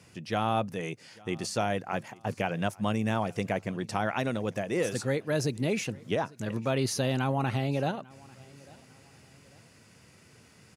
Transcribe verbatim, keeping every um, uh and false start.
a job. They they decide, I've, I've got enough money now. I think I can retire. I don't know what that is. It's the Great Resignation. Yeah. Everybody's saying, I want to hang it up.